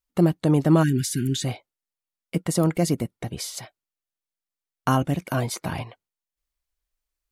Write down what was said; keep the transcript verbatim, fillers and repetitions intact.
käsittämättömintä maailmassa on se, että se on käsitettävissä. Albert Einstein.